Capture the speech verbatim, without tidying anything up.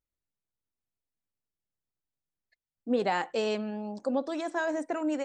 Mira, em, como tú ya sabes, esta era una idea